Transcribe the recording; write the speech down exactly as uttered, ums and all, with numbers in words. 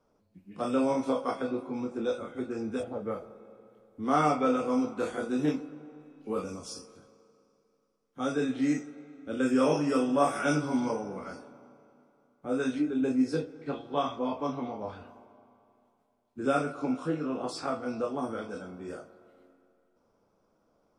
قال لو أنفق أحدكم مثل أحد ذهب ما بلغ مد أحدهم ولا نصيبه. هذا الجيل الذي رضي الله عنهم ورضوا عنه، هذا الجيل الذي زكى الله باطنهم وظاهرهم، لذلك هم خير الأصحاب عند الله بعد الأنبياء.